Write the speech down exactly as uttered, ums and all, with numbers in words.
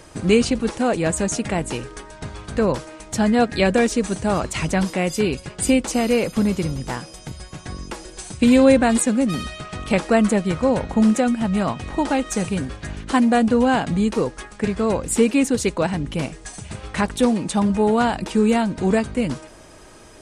네 시부터 여섯 시까지, 또 저녁 여덟 시부터 자정까지 세 차례 보내드립니다. 브이오에이 방송은 객관적이고 공정하며 포괄적인 한반도와 미국 그리고 세계 소식과 함께 각종 정보와 교양, 오락 등